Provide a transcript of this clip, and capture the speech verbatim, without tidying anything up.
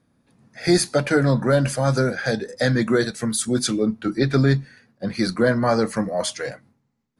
His paternal grandfather had emigrated from Switzerland to Italy and his grandmother from Austria.